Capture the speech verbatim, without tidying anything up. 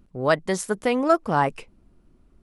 What does the thing look like?